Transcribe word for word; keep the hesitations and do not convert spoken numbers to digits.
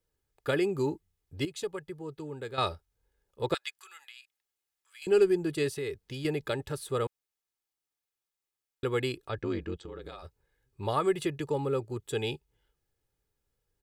కళింగు దీక్షపట్టిపోతూ వుండగా ఒక దిక్కునుండి వీనుల విందు చేసే తీయని కంఠస్వరం నిలబడి అటూ ఇటూ చూడగా మామిడి చెట్టు కొమ్మలో కూర్చుని